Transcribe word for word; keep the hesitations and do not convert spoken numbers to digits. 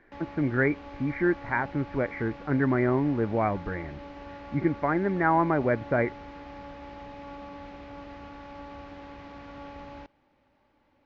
Some great t-shirts, hats, and sweatshirts under my own Live Wild brand. You can find them now on my website,